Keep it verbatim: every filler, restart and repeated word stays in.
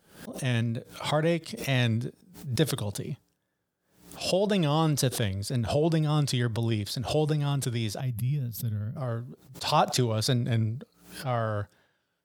and heartache and difficulty. Holding on to things and holding on to your beliefs and holding on to these ideas that are, are taught to us and, and are